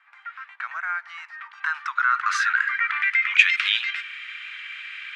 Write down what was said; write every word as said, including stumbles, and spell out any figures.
Kamarádi, tentokrát asi ne. Mučetí.